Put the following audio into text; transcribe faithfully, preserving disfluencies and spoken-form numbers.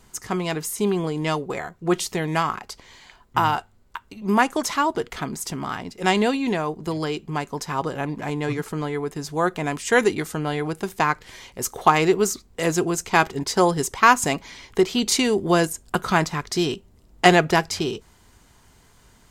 coming out of seemingly nowhere, which they're not. Mm. Uh, Michael Talbot comes to mind. And I know you know the late Michael Talbot. I'm, I know you're familiar with his work, and I'm sure that you're familiar with the fact, as quiet it was as it was kept until his passing, that he too was a contactee, an abductee.